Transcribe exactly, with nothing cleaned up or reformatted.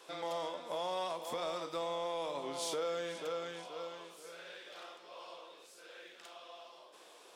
ما فردا حسین